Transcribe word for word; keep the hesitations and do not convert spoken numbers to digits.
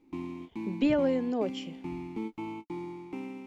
Белые ночи.